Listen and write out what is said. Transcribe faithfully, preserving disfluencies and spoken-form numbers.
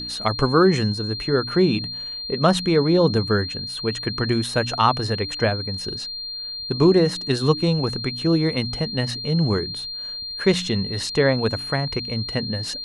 are perversions of the pure creed, it must be a real divergence which could produce such opposite extravagances. The Buddhist is looking with a peculiar intentness inwards. The Christian is staring with a frantic intentness